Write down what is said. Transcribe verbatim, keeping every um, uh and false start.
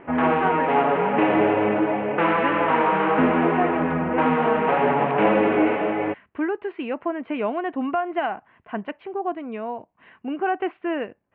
블루투스 이어폰은 제 영혼의 동반자, 단짝 친구거든요. 뭉크라테스